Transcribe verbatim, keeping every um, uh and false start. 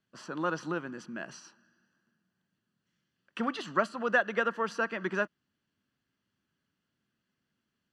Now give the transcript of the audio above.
and let us live in this mess. Can we just wrestle with that together for a second? Because I